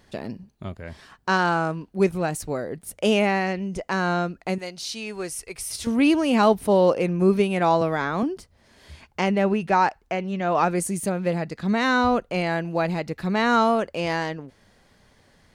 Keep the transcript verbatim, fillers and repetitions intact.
Okay. Um, with less words. And um, and then she was extremely helpful in moving it all around. And then we got, and, you know, obviously some of it had to come out and what had to come out. And